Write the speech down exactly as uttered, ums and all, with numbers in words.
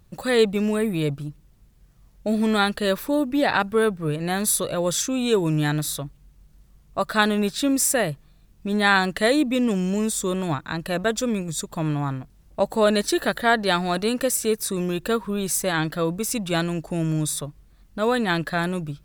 Kwae bi mu awia bi. Ohunu ankaefo bi a abrebre nanso ɛwɔ soro yie wɔ nua no so. Ɔka no ne kyim sɛ, minya ankae bi num mu nsuo no a anka ɛbɛdwo me nsukom no ano. Ɔkɔɔ n'akyi kakra de ahoɔden kɛse tu mmirika huri sɛ anka obesi dua no nkɔn mu so, na wanya ankaa no bi.